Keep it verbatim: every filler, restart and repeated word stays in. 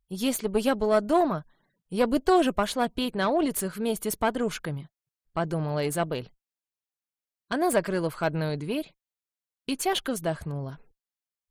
Если бы я была дома, я бы тоже пошла петь на улицах вместе с подружками, подумала Изабель. Она закрыла входную дверь и тяжко вздохнула.